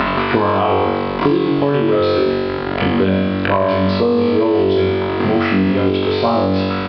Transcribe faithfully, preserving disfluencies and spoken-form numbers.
For an hour, cooling party rested, and then, carving suddenly rose and motion began to silence.